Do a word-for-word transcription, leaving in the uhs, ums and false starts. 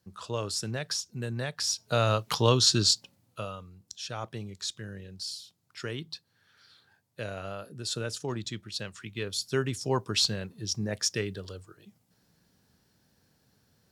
Close. The next the next uh, closest um, shopping experience trait. Uh, the, so that's forty-two percent free gifts. thirty-four percent is next day delivery.